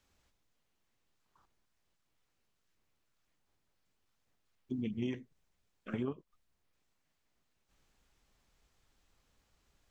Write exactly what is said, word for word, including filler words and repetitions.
ايه. ايوه.